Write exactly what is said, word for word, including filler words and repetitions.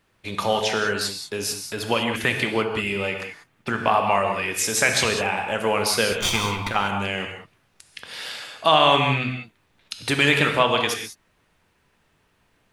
culture is, is is what you think it would be, like through Bob Marley. It's essentially that. Everyone is so chill and kind there. Um, Dominican Republic is